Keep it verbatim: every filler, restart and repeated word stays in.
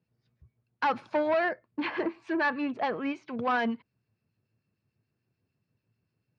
Uh, four, so that means at least one